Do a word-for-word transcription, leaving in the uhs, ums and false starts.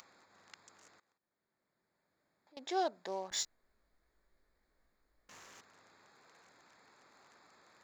идет дождь